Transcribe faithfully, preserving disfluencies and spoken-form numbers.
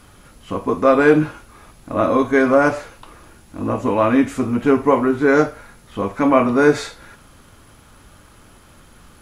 So I put that in, and I OK that, and that's all I need for the material properties here. So I've come out of this.